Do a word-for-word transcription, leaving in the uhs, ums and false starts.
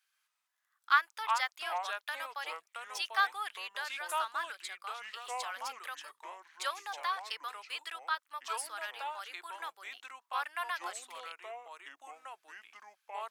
ଆନ୍ତର୍ଜାତୀୟ ପତ୍ତନ ପରେ ଚିକାଗୋ ରିଡରର ସମାଲୋଚକ ଏହି ଚଳଚ୍ଚିତ୍ରକୁ ଯୌନତା ଏବଂ ବିଦ୍ରୂପାତ୍ମକ ସ୍ୱରରେ ପରିପୂର୍ଣ୍ଣ ବୋଲି ବର୍ଣ୍ଣନା କରିଥିଲେ।